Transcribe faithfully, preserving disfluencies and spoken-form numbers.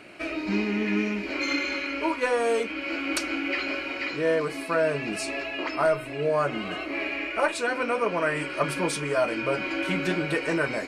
Mm. Oh, yay! Yay, with friends. I have one. Actually, I have another one I, I'm supposed to be adding, but he didn't get internet